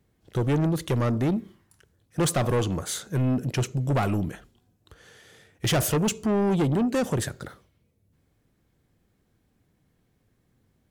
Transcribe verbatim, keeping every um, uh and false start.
το οποίο είναι το θκεμάντι, είναι ο σταυρός μας, είναι και που κουβαλούμε. Έχει ανθρώπους που γεννιούνται χωρίς άκρα.